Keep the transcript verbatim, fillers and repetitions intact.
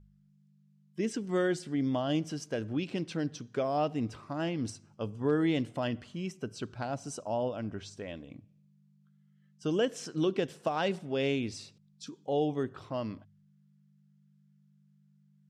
This verse reminds us that we can turn to God in times of worry and find peace that surpasses all understanding. So let's look at five ways to overcome.